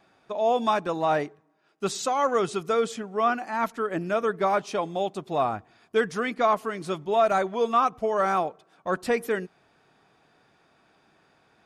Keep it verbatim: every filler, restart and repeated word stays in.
all my delight. The sorrows of those who run after another god shall multiply. Their drink offerings of blood I will not pour out, or take their